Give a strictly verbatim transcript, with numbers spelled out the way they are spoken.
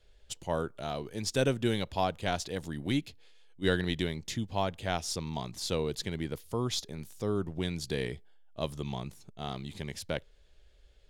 part, uh, instead of doing a podcast every week, we are going to be doing two podcasts a month. So it's going to be the first and third Wednesday of the month. Um, you can expect